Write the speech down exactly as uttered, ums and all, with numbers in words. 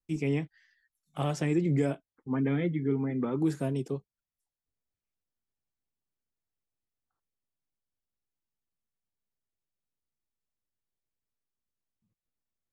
kayaknya. Uh, selain itu juga pemandangannya juga lumayan bagus kan itu.